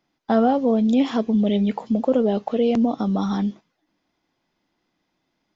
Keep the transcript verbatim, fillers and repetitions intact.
Ababonye Habumuremyi ku mugoroba yakoreyemo amahano